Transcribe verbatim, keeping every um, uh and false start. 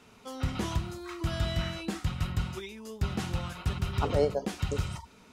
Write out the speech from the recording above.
ทำเองกัน